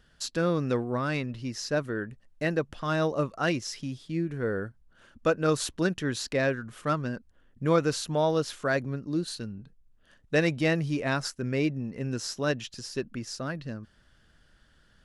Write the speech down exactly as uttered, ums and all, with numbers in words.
Stone the rind he severed, and a pile of ice he hewed her, but no splinters scattered from it, nor the smallest fragment loosened. Then again he asked the maiden in the sledge to sit beside him.